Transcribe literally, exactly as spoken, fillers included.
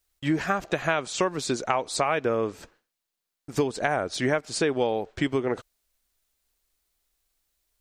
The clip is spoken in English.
you have to have services outside of those ads. So you have to say, well, people are going to